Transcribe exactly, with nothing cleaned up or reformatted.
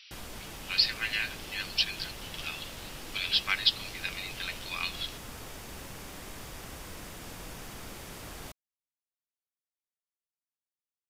La seva llar era un centre cultural on els pares convidaven intel·lectuals.